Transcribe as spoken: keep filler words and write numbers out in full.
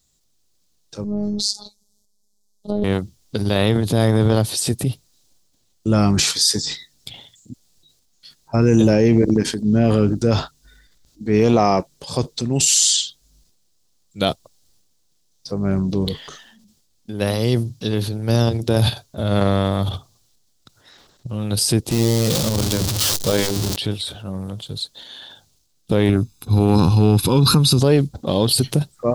طب طيب اللعيب بتاعك ده بيلعب في السيتي؟ لا، مش في السيتي. هل اللعيب اللي في دماغك ده بيلعب خط نص؟ لا. تمام، دورك. اللعيب اللي في دماغك ده آه قلنا السيتي او الليفر، طيب وتشيلسي، احنا قلنا تشيلسي. طيب هو هو في اول خمسة، طيب او اول ستة.